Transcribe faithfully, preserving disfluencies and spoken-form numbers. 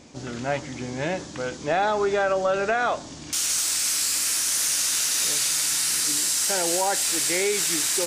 There's nitrogen in it, but now we got to let it out. You kind of watch the gauge. You go